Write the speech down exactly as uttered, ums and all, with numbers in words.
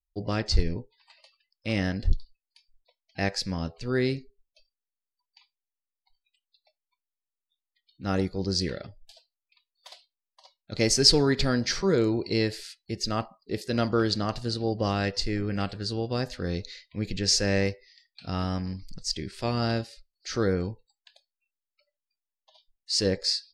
by two, and x mod three not equal to zero. Okay, so this will return true if it's not if the number is not divisible by two and not divisible by three. And we could just say, um, let's do five, true, six,